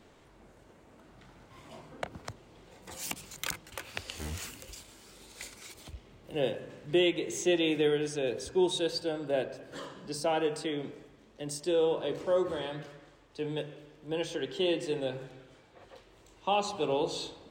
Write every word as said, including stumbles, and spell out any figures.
In a big city, there was a school system that decided to instill a program to minister to kids in the hospitals